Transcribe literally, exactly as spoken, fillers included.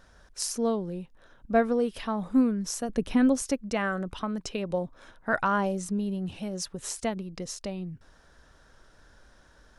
Slowly, Beverly Calhoun set the candlestick down upon the table, her eyes meeting his with steady disdain.